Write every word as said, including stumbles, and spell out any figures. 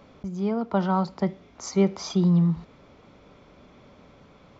сделай пожалуйста цвет синим